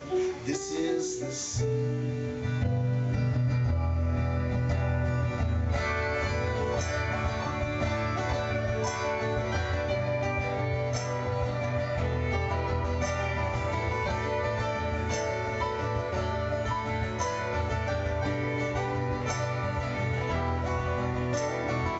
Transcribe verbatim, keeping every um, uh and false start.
This is the sea.